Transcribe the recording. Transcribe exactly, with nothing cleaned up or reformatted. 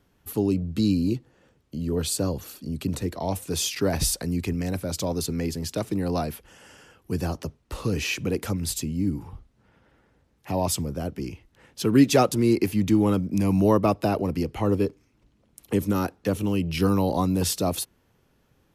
fully be yourself. You can take off the stress and you can manifest all this amazing stuff in your life without the push, but it comes to you. How awesome would that be? So reach out to me if you do want to know more about that, want to be a part of it. If not, definitely journal on this stuff.